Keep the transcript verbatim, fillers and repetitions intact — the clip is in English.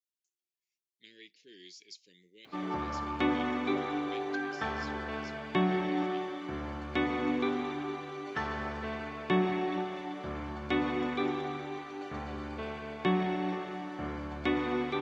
Mary Cruz is from